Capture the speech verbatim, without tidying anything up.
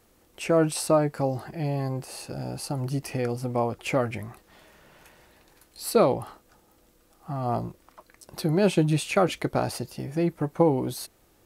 charge cycle and uh, some details about charging. So, um, to measure discharge capacity, they propose